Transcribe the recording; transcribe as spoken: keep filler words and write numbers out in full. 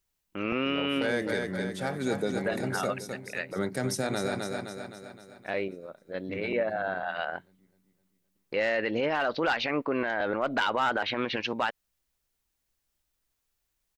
لو فاكر من مش عارف ده, ده, ده من كام استنى سنة. هقول لك. ده من كام سنة ده. ايوه ده اللي هي، يا ده اللي هي على طول عشان كنا بنودع بعض عشان مش هنشوف بعض